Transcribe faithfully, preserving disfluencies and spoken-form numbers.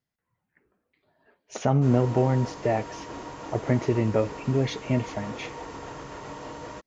Some Melbourne stacks are printed in both English and French.